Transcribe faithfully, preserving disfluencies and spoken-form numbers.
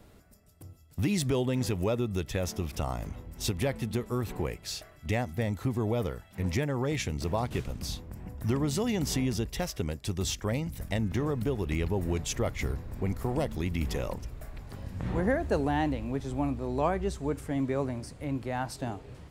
These buildings have weathered the test of time, subjected to earthquakes, damp Vancouver weather, and generations of occupants. Their resiliency is a testament to the strength and durability of a wood structure when correctly detailed. We're here at the Landing, which is one of the largest wood frame buildings in Gastown.